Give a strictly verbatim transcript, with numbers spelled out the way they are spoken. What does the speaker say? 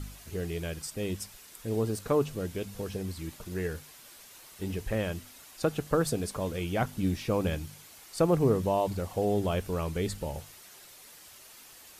here in the United States and was his coach for a good portion of his youth career. In Japan, such a person is called a Yakyu Shonen, someone who revolves their whole life around baseball.